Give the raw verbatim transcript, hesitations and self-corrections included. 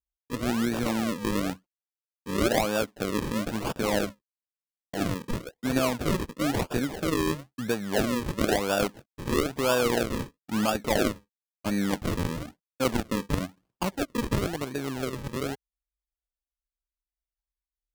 if you're using the wallet to still, um, you know, instinctively, the young wallet, Israel, Michael, and everything. I think it's one of the